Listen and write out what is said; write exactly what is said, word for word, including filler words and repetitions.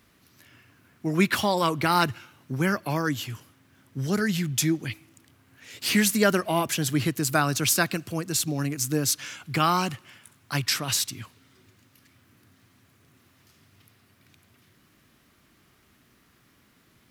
where we call out, God, where are you? What are you doing? Here's the other option as we hit this valley. It's our second point this morning. It's this: God, I trust you.